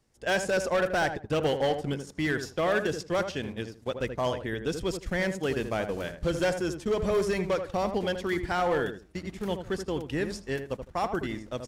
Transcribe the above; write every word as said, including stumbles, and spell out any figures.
S S Artifact Double Ultimate Spear. Star Destruction is what they call it here. This was translated, by the way. Possesses two opposing but complementary powers. The Eternal Crystal gives it the properties of